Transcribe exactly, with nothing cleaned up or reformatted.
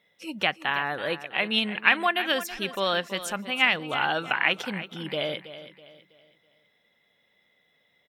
could get that. Get that. Like, like, I mean, I mean I'm one of those one people, of those people if it's something, if it's something I love, I, love, I can, I can eat it. it.